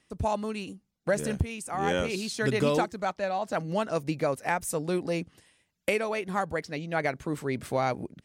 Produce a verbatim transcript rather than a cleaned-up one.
to Paul Mooney. Rest yeah. in peace, R I P Yes. He sure the did. Goat. He talked about that all the time. One of the GOATs, absolutely. eight oh eight and Heartbreaks. Now, you know I got to proofread before I